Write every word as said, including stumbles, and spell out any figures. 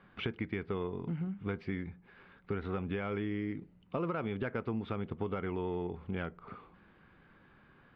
všetky tieto uh-huh. veci, ktoré sa tam diali. Ale vravím, vďaka tomu sa mi to podarilo nejak